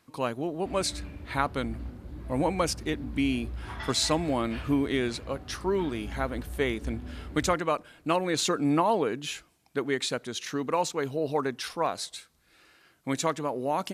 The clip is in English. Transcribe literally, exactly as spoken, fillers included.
Like, what, what must happen, or what must it be for someone who is uh, truly having faith? And we talked about not only a certain knowledge that we accept as true, but also a wholehearted trust. And we talked about walking